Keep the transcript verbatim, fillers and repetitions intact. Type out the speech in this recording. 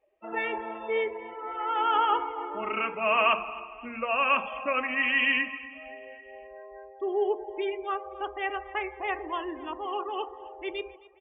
Tu fino a stasera stai fermo al lavoro e mi